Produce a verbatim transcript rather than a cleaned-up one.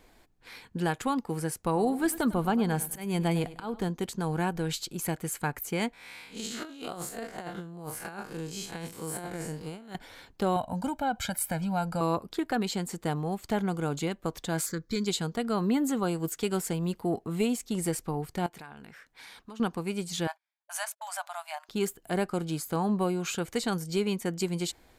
Dla członków zespołu występowanie na scenie daje autentyczną radość i satysfakcję. Jeśli chodzi o spektakl Młota, który dzisiaj zaprezentujemy, to grupa przedstawiła go kilka miesięcy temu w Tarnogrodzie podczas pięćdziesiątego Międzywojewódzkiego Sejmiku Wiejskich Zespołów Teatralnych. Można powiedzieć, że zespół Zaporowianki jest rekordzistą, bo już w tysiąc dziewięćset dziewięćdziesiątym